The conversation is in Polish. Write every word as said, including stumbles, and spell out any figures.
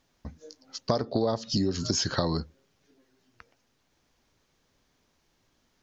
W parku ławki już wysychały.